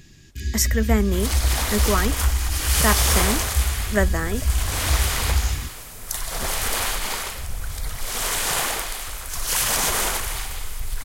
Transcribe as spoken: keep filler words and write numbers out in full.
ysgrifennu y gwaith, darllen, fyddai,